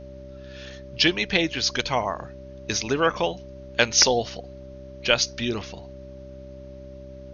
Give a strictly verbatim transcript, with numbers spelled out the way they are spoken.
Jimmy Page's guitar is lyrical and soulful, just beautiful.